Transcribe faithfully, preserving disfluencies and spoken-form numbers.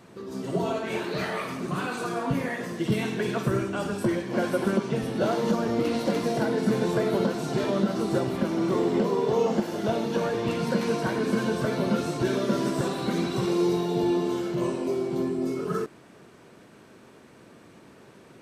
You want to be learning, might as well hear it. You can't beat the fruit of the spirit, because the fruit is love, joy, peace, patience, kindness, goodness, faithfulness, gentleness, and self-control. Love, joy, peace, patience, kindness, goodness, faithfulness, gentleness, and self-control.